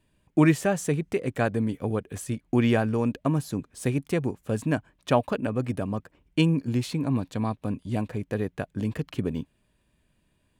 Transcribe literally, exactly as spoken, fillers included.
ꯑꯣꯔꯤꯁꯥ ꯁꯥꯍꯤꯇ꯭ꯌ academy award ꯑꯁꯤ ꯑꯣꯔꯤꯌꯥ ꯂꯣꯟ ꯑꯃꯁꯨꯡ ꯁꯥꯍꯤꯇ꯭ꯌꯕꯨ ꯐꯖꯅ ꯆꯥꯎꯈꯠꯅꯕꯒꯤꯗꯃꯛ ꯏꯪ ꯂꯤꯁꯤꯡ ꯑꯃ ꯆꯃꯥꯄꯟ ꯌꯥꯡꯈꯩ ꯇꯔꯦꯠꯇ ꯂꯤꯡꯈꯠꯈꯤꯕꯅꯤ꯫